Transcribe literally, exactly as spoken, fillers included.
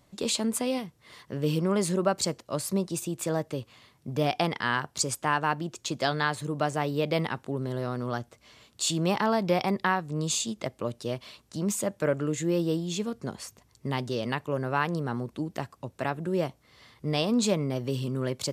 Tě šance je. Vyhnuli zhruba před osmi tisíci lety. D N A přestává být čitelná zhruba za jeden a půl milionu let. Čím je ale D N A v nižší teplotě, tím se prodlužuje její životnost. Naděje na klonování mamutů tak opravdu je. Nejenže nevyhynuli před